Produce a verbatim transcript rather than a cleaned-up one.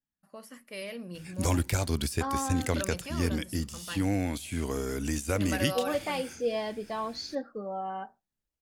Dans le cadre de cette 啊，cinquante-quatrième édition sur euh, les 你 Amériques, 不会带一些比较适合